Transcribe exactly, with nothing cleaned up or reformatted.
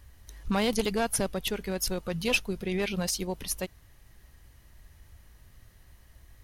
Моя делегация подчеркивает свою поддержку и приверженность его представителям.